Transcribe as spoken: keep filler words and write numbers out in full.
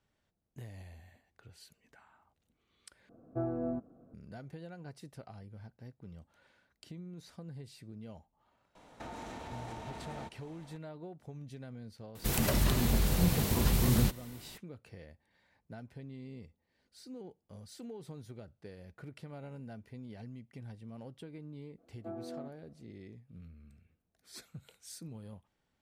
네, 그렇습니다. 남편이랑 같이 더, 아 이거 아까 했군요. 김선혜 씨군요. 어, 겨울 지나고 봄 지나면서 상황이 심각해. 남편이 스노, 어, 스모 선수 같대. 그렇게 말하는 남편이 얄밉긴 하지만 어쩌겠니? 데리고 살아야지. 음, 스모요.